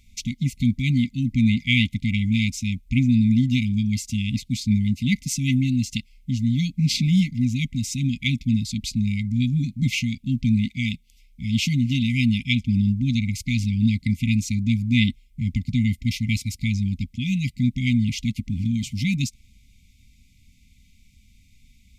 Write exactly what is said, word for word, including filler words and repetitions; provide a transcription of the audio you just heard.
что и в компании OpenAI, которая является признанным лидером в области искусственного интеллекта современности, из нее ушли внезапно Сэма Альтмана, собственно, главу бывшего OpenAI. Еще недели ранее Альтман, он бодро рассказывал на конференции DevDay, про которую в прошлый раз рассказывал о планах компании, что типа удалось уже достичь.